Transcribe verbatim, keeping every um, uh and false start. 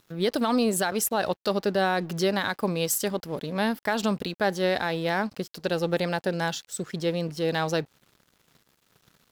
Je to veľmi závislé od toho, teda, kde na akom mieste ho tvoríme. V každom prípade aj ja, keď to teda zoberiem na ten náš Suchý Devín, kde je naozaj